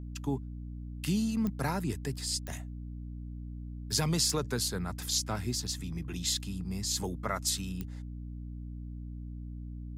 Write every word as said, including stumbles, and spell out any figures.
kým právě teď jste. Zamyslete se nad vztahy se svými blízkými, svou prací,